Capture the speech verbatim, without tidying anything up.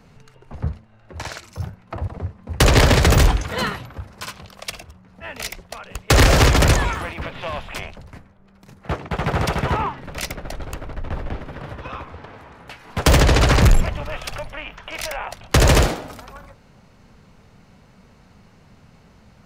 Enemy spotted here. Ready for tasking. Mission complete. Keep it up.